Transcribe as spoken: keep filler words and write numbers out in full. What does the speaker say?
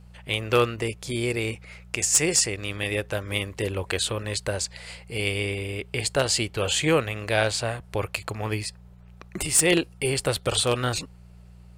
en donde quiere que cesen inmediatamente lo que son estas eh, esta situación en Gaza, porque como dice, dice él, estas personas